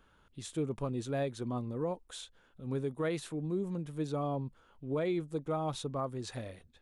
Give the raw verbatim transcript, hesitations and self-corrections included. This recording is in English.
He stood upon his legs among the rocks, and with a graceful movement of his arm waved the glass above his head.